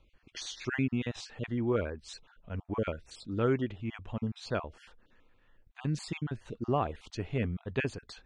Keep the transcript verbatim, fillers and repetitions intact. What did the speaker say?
extraneous heavy words and words loaded he upon himself, then seemeth life to him a desert,